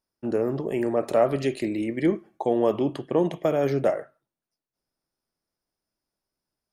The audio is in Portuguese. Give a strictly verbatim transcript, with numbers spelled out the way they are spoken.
andando em uma trave de equilíbrio com um adulto pronto para ajudar.